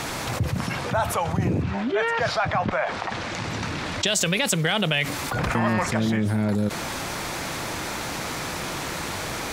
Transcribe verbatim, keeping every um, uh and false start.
That's a win. Yeah. Let's get back out there. Justin, we got some ground to make. Yeah, so you had it.